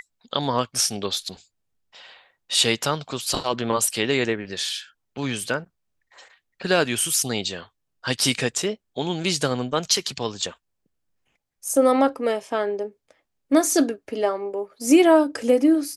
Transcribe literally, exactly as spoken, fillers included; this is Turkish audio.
Ama haklısın dostum. Şeytan kutsal bir maskeyle gelebilir. Bu yüzden Claudius'u sınayacağım. Hakikati onun vicdanından çekip alacağım. Sınamak mı efendim? Nasıl bir plan bu? Zira Claudius